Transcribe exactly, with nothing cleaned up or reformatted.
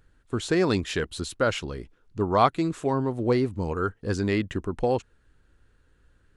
For sailing ships especially, the rocking form of wave motor as an aid to propulsion